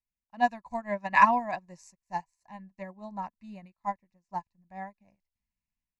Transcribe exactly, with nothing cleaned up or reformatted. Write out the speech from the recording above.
Another quarter of an hour of this success, and there will not be any cartridges left in the barricade.